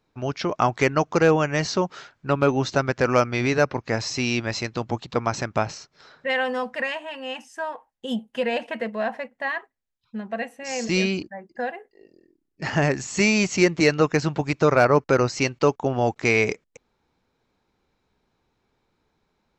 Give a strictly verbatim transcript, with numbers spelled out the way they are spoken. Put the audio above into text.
mucho, aunque no creo en eso, no me gusta meterlo a mi vida porque así me siento un poquito más en paz. Pero no crees en eso y crees que te puede afectar. ¿No parece medio Sí, contradictorio? sí, sí entiendo que es un poquito raro, pero siento como que